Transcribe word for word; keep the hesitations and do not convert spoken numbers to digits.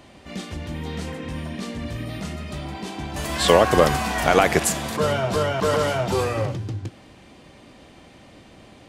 Sorakaban. I like it.